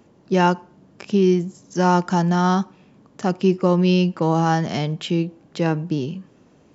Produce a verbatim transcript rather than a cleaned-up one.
Yakizakana Takikomi Gohan and Chigenabe